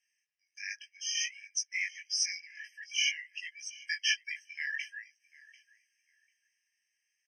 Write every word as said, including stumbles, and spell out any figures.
That was Sheen's annual salary for the show he was eventually fired from.